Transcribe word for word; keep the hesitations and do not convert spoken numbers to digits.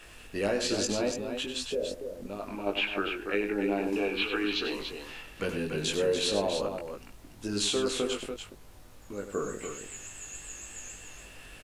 The ice is nine inches thick, not much for eight or nine days freezing, but it is very solid. The surface, my periphery.